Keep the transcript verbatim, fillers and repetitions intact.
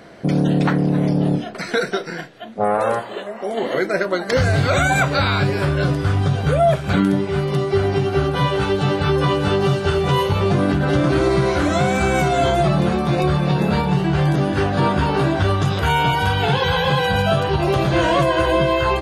Uh, ahorita se me